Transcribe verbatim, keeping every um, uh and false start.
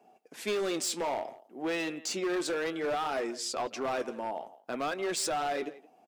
feeling small. When tears are in your eyes, I'll dry them all. I'm on your side.